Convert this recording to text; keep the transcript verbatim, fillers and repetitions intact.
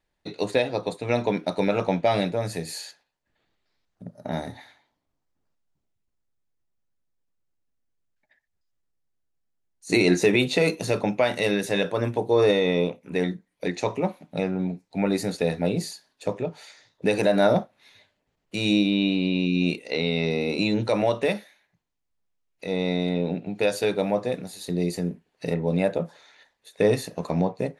Ustedes acostumbran com- a comerlo con pan, entonces. Ay, sí, el ceviche se acompaña, el- se le pone un poco de, del el choclo, el, ¿cómo le dicen ustedes? Maíz, choclo, desgranado, y, eh, y un camote, eh, un un pedazo de camote, no sé si le dicen el boniato, ustedes, o camote.